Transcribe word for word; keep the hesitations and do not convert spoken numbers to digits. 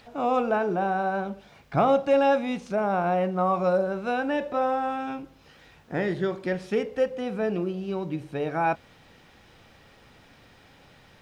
Oh là là, quand elle a vu ça, elle n'en revenait pas. Un jour qu'elle s'était évanouie, on dut faire appel.